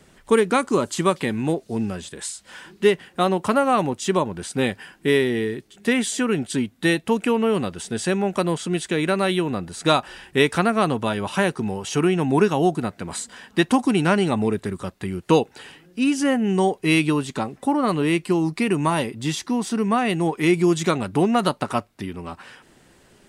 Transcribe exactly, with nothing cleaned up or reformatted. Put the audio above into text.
これ額は千葉県も同じです。で、あの神奈川も千葉もですね、えー、提出書類について東京のようなですね専門家のお墨付きはいらないようなんですが、えー、神奈川の場合は早くも書類の漏れが多くなってます。で、特に何が漏れてるかっていうと、以前の営業時間、コロナの影響を受ける前、自粛をする前の営業時間がどんなだったかっていうのが